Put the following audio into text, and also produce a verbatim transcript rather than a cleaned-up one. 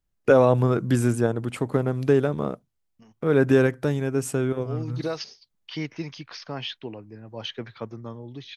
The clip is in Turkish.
Devamını biziz yani, bu çok önemli değil ama Hı. öyle diyerekten yine de O seviyorlardı. biraz Caitlyn'inki kıskançlık da olabilir. Yani başka bir kadından olduğu için.